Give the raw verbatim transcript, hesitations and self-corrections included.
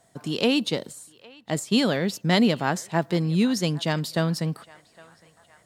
the ages. As healers, many of us have been using gemstones and